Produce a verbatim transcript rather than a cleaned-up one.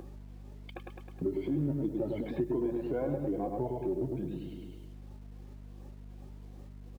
Le film est un succès commercial et rapporte roupies.